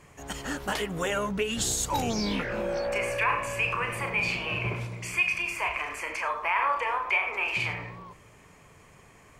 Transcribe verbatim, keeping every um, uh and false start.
But it will be soon. Destruct sequence initiated. sixty seconds until Battle Dome detonation.